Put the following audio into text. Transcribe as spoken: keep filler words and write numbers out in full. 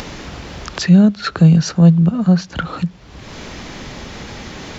цыганская свадьба астрахань